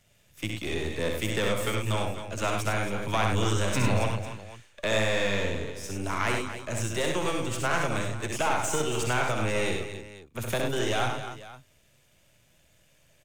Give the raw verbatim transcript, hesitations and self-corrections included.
fik, øh, da jeg fik, da jeg var femten år. Altså, han snakkede på vej mod her til morgen. Øh, så nej, altså det er ændrer, hvem du snakker med. Det er klart, sidder du og snakker med, hvad fanden ved jeg?